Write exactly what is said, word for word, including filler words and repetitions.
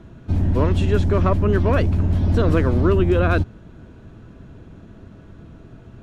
Why don't you just go hop on your bike? Sounds like a really good idea.